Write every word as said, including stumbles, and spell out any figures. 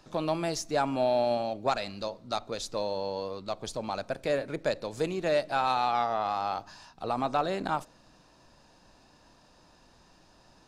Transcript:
Secondo me stiamo guarendo da questo, da questo male, perché, ripeto, venire a, alla Maddalena